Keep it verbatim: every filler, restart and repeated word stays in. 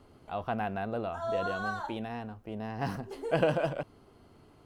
เอาขนาดนั้นแล้วเหรอเดี๋ยวเดี๋ยวมึงปีหน้าเนาะปีหน้า